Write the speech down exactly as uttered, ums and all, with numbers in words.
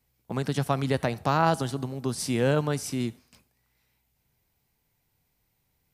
Momento onde a família está em paz, onde todo mundo se ama e se...